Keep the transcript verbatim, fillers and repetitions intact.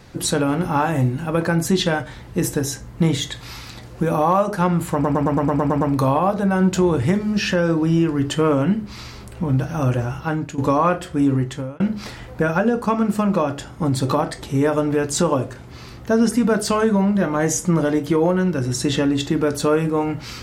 Y ein, aber ganz sicher ist es nicht. We all come from, from, from, from God and unto Him shall we return. Und, oder unto God we return. Wir alle kommen von Gott und zu Gott kehren wir zurück. Das ist die Überzeugung der meisten Religionen, das ist sicherlich die Überzeugung